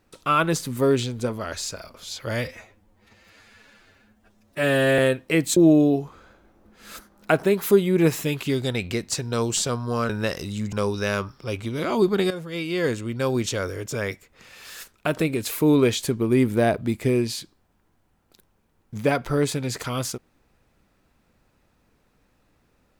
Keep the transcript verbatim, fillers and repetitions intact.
honest versions of ourselves, right? And it's cool. I think for you to think you're going to get to know someone and that you know them, like, you're like, oh, we've been together for eight years. We know each other. It's like, I think it's foolish to believe that, because that person is constantly